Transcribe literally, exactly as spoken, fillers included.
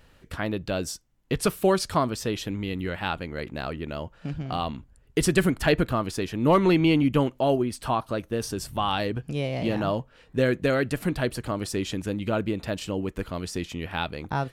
it kind of does. It's a forced conversation me and you are having right now, you know. Mm-hmm. Um, it's a different type of conversation. Normally, me and you don't always talk like this, this vibe. Yeah, yeah, you yeah. know. There there are different types of conversations, and you got to be intentional with the conversation you're having. Uh,